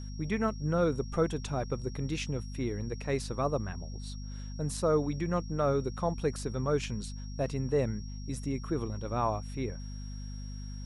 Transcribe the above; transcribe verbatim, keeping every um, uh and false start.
We do not know the prototype of the condition of fear in the case of other mammals, and so we do not know the complex of emotions that in them is the equivalent of our fear.